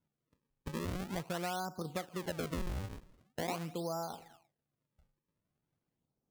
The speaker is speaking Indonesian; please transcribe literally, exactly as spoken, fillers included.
Masalah berbakti kepada orang tua